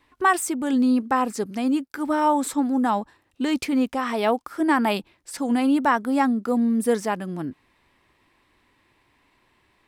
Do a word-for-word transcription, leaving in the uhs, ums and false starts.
मार्सिबोलनि बार जोबनायनि गोबाव सम उनाव लैथोनि गाहायाव खोनानाय सौनायनि बागै आं गोमजोर जादोंमोन।